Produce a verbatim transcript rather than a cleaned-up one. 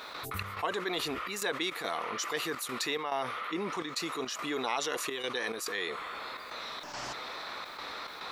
Heute bin ich in Isabeka und spreche zum Thema Innenpolitik und Spionageaffäre der N S A.